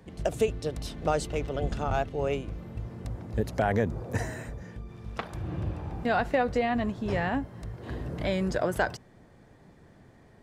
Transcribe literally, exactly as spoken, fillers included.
It affected most people in Kaiapoi. It's buggered. Yeah, I fell down in here and I was up to